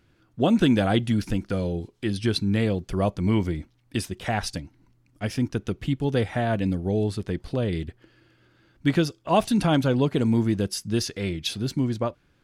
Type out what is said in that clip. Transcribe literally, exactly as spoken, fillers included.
One thing that I do think, though, is just nailed throughout the movie is the casting. I think that the people they had in the roles that they played, because oftentimes I look at a movie that's this age, so this movie's about